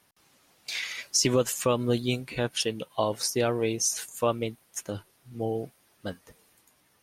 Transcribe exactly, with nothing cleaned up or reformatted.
She was formerly in captain of series "Ferment the Moment".